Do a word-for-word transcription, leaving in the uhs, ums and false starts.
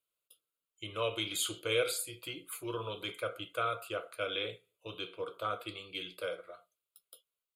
I nobili superstiti furono decapitati a Calais o deportati in Inghilterra.